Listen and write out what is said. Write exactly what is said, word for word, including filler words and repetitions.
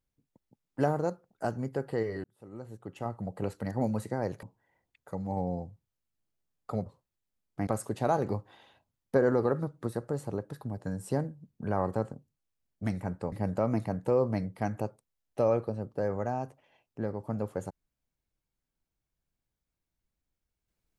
La verdad, admito que solo las escuchaba como que los ponía como música del co- como, como para escuchar algo. Pero luego me puse a prestarle pues como atención. La verdad, me encantó, me encantó, me encantó, me encanta todo el concepto de Brad. Luego cuando fue